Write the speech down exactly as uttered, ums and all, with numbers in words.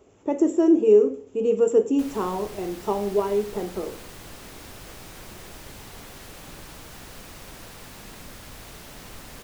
Paterson Hill, University Town and Tong Whye Temple.